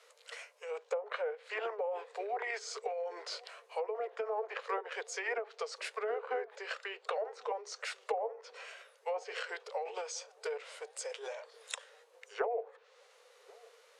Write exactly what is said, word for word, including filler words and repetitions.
Ja, danke vielmals, Boris, und hallo miteinander. Ich freue mich jetzt sehr auf das Gespräch heute. Ich bin ganz, ganz gespannt, was ich heute alles darf erzählen darf. Ja.